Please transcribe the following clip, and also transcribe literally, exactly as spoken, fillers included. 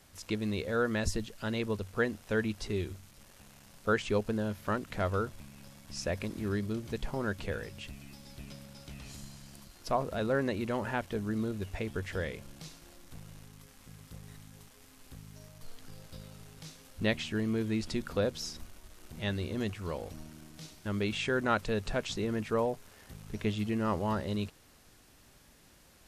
It's giving the error message unable to print thirty-two. First you open the front cover, second you remove the toner carriage. It's all, I learned that you don't have to remove the paper tray. Next you remove these two clips and the image roll. Now be sure not to touch the image roll because you do not want any